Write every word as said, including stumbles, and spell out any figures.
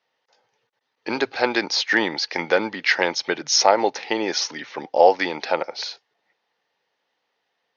Independent streams can then be transmitted simultaneously from all the antennas.